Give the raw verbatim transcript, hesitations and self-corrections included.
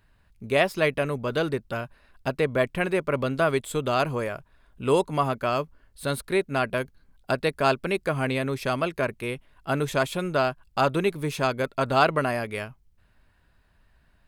Gas ਲਾਈਟਾਂ ਨੂੰ ਬਦਲ ਦਿੱਤਾ ਅਤੇ ਬੈਠਣ ਦੇ ਪ੍ਰਬੰਧਾਂ ਵਿੱਚ ਸੁਧਾਰ ਹੋਇਆ, ਲੋਕ ਮਹਾਂਕਾਵਿ, ਸੰਸਕ੍ਰਿਤ ਨਾਟਕ ਅਤੇ ਕਾਲਪਨਿਕ ਕਹਾਣੀਆਂ ਨੂੰ ਸ਼ਾਮਲ ਕਰਕੇ ਅਨੁਸ਼ਾਸਨ ਦਾ ਆਧੁਨਿਕ ਵਿਸ਼ਾਗਤ ਅਧਾਰ ਬਣਾਇਆ ਗਿਆ।